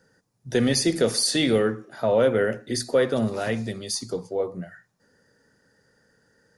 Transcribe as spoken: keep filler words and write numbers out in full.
The music of Sigurd, however, is quite unlike the music of Wagner.